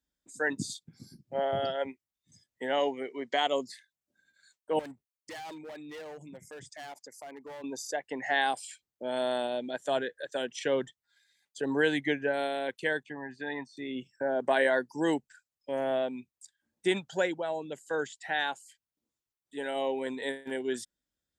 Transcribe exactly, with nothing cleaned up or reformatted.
conference. Um, you know, we, we battled going down one nil in the first half to find a goal in the second half. Um, I thought it, I thought it showed some really good uh, character and resiliency uh, by our group. Um, didn't play well in the first half, you know, and, and it was